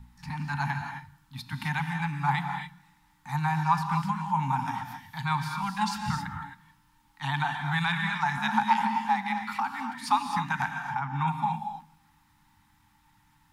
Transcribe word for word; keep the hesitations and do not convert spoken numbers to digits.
saying that I used to get up in the night and I lost control over my life. And I was so desperate. And I, when I realized that I, I get caught into something that I have no hope.